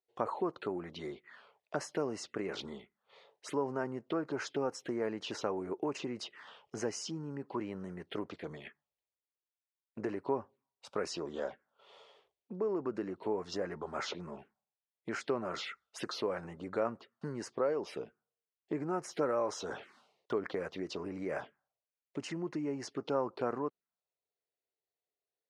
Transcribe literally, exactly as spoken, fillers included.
Походка у людей осталась прежней, словно они только что отстояли часовую очередь за синими куриными трупиками. «Далеко?» — спросил я. «Было бы далеко, взяли бы машину. И что наш сексуальный гигант не справился?» «Игнат старался», — только и ответил Илья. Почему-то я испытал короткий